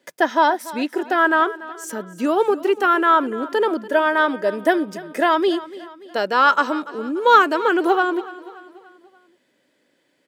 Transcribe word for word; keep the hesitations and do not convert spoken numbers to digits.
तः स्वीकृतानां सद्यो मुद्रितानां नूतनमुद्राणां गन्धं जिघ्रामि तदा अहम् उन्मादम् अनुभवामि।